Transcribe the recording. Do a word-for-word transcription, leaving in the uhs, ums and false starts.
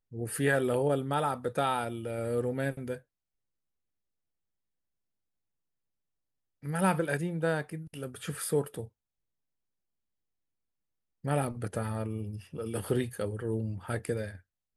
وفيها اللي هو الملعب بتاع الرومان ده. الملعب القديم ده اكيد لو بتشوف صورته. ملعب بتاع ال- الاغريق او الروم حاجه كده يعني.